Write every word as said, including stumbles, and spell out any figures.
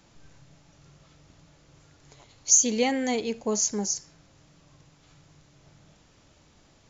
вселенная и космос